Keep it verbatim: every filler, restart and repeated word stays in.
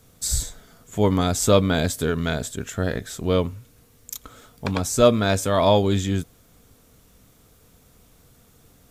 for my Submaster and master tracks. Well, on my Submaster, I always use